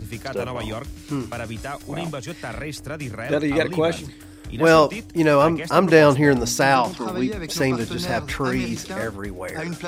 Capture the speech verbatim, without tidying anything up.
a Nova York hmm. per evitar una invasió terrestre d'Israel al Líban. Well, you know, I'm I'm down here in the South where we seem to just have trees everywhere.